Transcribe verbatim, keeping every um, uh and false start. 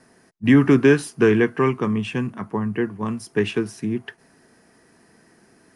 Due to this, the Electoral Commission appointed one special seat.